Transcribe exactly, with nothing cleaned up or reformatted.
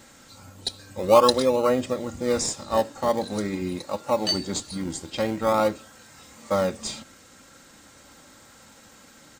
a water wheel arrangement with this. I'll probably I'll probably just use the chain drive, but